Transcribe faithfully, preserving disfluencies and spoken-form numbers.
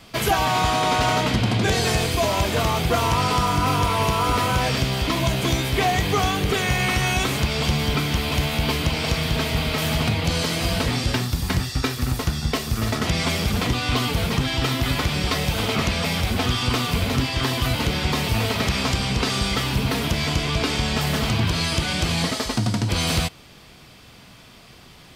Living for your pride, who wants to escape from tears.